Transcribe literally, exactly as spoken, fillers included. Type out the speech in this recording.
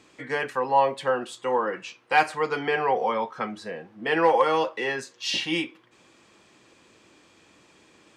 good for long-term storage. That's where the mineral oil comes in. Mineral oil is cheap.